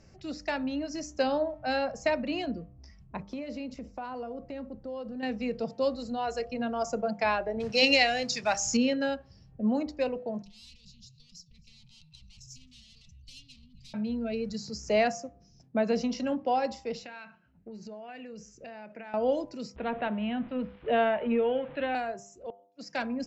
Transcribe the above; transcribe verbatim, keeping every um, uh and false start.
muitos caminhos estão uh, se abrindo. Aqui a gente fala o tempo todo, né, Vitor? Todos nós aqui na nossa bancada, ninguém é anti-vacina, muito pelo contrário, a gente torce para que a vacina tenha um caminho aí de sucesso, mas a gente não pode fechar os olhos uh, para outros tratamentos uh, e outras, outros caminhos